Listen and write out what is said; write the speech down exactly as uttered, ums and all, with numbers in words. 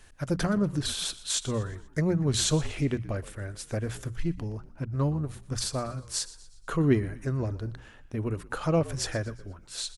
At the time of this story, England was so hated by France that if the people had known of Lassade's career in London, they would have cut off his head at once.